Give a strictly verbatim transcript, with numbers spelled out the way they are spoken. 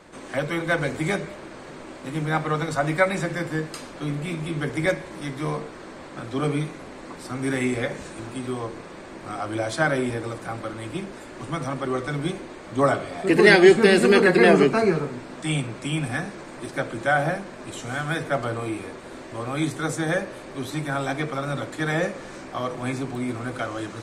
है तो इनका व्यक्तिगत, लेकिन बिना परिवर्तन के शादी कर नहीं सकते थे, तो इनकी इनकी व्यक्तिगत एक जो दुरभिसंधि रही है, इनकी जो अभिलाषा रही है गलत काम करने की, उसमें धर्म परिवर्तन भी जोड़ा गया है। कितने अभियुक्त हैं इसमें? कितने अभियुक्त? तीन तीन है। इसका पिता है, ये स्वयं है, इसका बहनोई है। बहनोई इस तरह से है कि उसी के यहाँ लाके पंद्रह दिन रखे रहे और वहीं से पूरी इन्होंने कार्रवाई